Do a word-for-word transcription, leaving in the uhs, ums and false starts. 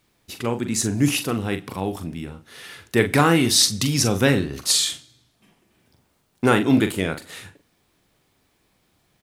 Ich glaube, diese Nüchternheit brauchen wir. Der Geist dieser Welt, nein, umgekehrt,